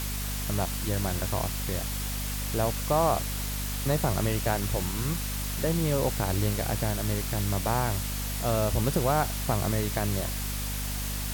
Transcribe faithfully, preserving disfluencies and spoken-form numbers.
สำหรับเยอรมันและก็ออสเตรียแล้วก็ในฝั่งอเมริกันผมได้มีโอกาสเรียนกับอาจารย์อเมริกันมาบ้างเออผมรู้สึกว่าฝั่งอเมริกันเนี่ย